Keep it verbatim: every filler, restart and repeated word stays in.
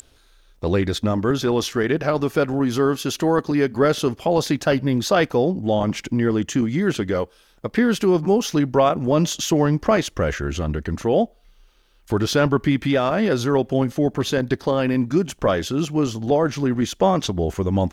The latest numbers illustrated how the Federal Reserve's historically aggressive policy tightening cycle, launched nearly two years ago, appears to have mostly brought once soaring price pressures under control. For December P P I, a zero point four percent decline in goods prices was largely responsible for the monthly